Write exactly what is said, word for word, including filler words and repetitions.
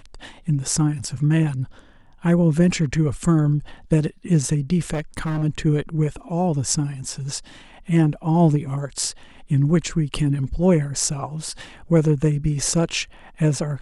in the science of man, I will venture to affirm that it is a defect common to it with all the sciences and all the arts in which we can employ ourselves, whether they be such as are